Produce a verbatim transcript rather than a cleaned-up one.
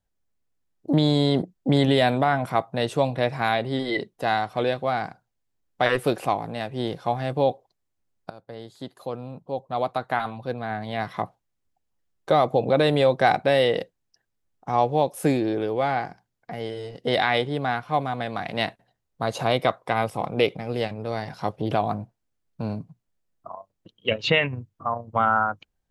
มีมีเรียนบ้างครับในช่วงท้ายๆที่จะเขาเรียกว่าไปฝึกสอนเนี่ยพี่เขาให้พวกเอ่อไปคิดค้นพวกนวัตกรรมขึ้นมาเนี่ยครับก็ผมก็ได้มีโอกาสได้เอาพวกสื่อหรือว่าไอ เอ ไอ ที่มาเข้ามาใหม่ๆเนี่ยมาใช้กับการสอนเด็กนักเรียนด้วยครับพี่ดอนอืมอย่างเช่นเอามา